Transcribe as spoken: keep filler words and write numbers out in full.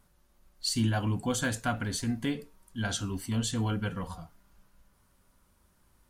Si la glucosa está presente, la solución se vuelve roja.